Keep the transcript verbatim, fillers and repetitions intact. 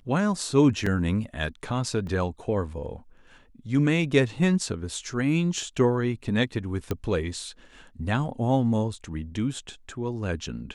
While sojourning at Casa del Corvo, you may get hints of a strange story connected with the place, now almost reduced to a legend.